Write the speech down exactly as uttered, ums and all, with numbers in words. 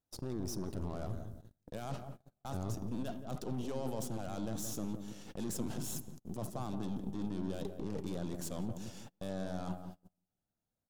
Släng som man kan ha, ja. Ja, att, ja. att om jag var så här ledsen, liksom, vad fan det, det är nu jag är, är liksom. Eh,